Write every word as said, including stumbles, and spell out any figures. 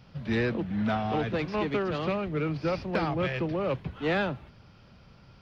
Did not. Little Thanksgiving I don't know if there was tongue, but it was definitely Stop lip it. to lip. Yeah.